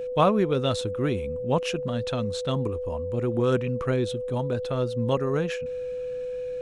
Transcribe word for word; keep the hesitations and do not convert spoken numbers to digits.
While we were thus agreeing, what should my tongue stumble upon but a word in praise of Gambetta moderation?